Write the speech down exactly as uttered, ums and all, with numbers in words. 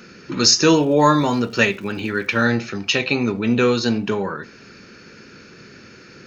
It was still warm on the plate when he returned from checking the windows and doors.